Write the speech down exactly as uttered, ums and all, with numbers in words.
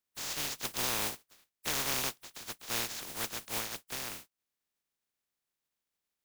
Seize the blow. They were to the place where the boy had been.